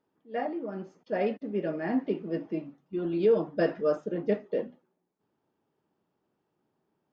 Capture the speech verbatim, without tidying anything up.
Lally once tried to be romantic with Giulio but was rejected.